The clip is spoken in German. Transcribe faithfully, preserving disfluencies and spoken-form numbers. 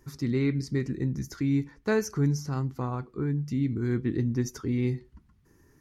Die Lebensmittelindustrie, das Kunsthandwerk und die Möbelindustrie.